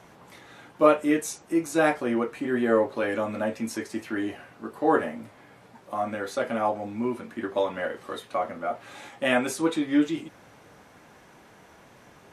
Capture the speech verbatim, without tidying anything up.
But it's exactly what Peter Yarrow played on the nineteen sixty-three recording on their second album, Movin', Peter, Paul and Mary, of course we're talking about. And this is what you usually